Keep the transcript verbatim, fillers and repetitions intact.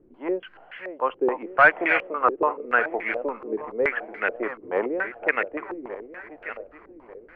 ώστε οι φάκελοι είναι δυνατόν να υποβληθούν με τη μέγιστη δυνατή επιμέλεια και να τύχουν